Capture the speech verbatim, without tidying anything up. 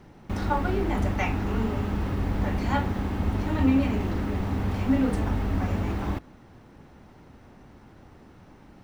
เขาก็ยังอยากจะแต่งให้มึงแต่แค่แค่มันไม่มีอะไรดีขึ้นแค่ไม่รู้จะแบบไปยังไงต่อ